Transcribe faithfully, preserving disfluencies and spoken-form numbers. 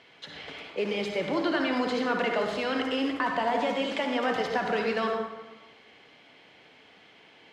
En este punto también muchísima precaución. En Atalaya del Cañabat está prohibido